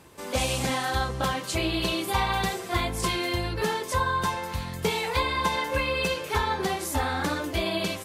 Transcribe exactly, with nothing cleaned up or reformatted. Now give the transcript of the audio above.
They help our trees and plants to grow tall. They're every color, some big,